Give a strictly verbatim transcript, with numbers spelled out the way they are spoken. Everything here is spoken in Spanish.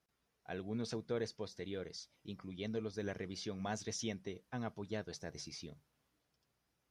Algunos autores posteriores, incluyendo los de la revisión más reciente, han apoyado esta decisión.